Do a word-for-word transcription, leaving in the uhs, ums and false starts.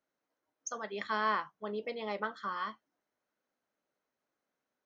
สวัสดีค่ะวันนี้เป็นยังไงบ้างคะ